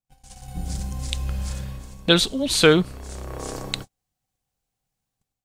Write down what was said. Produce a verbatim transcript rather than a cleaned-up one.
There's also